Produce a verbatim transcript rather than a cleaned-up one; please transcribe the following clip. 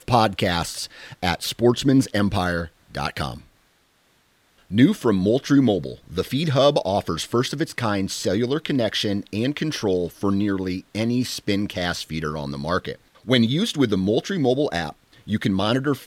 podcasts at sportsmans empire dot com. New from Moultrie Mobile, the Feed Hub offers first-of-its-kind cellular connection and control for nearly any spin cast feeder on the market. When used with the Moultrie Mobile app, you can monitor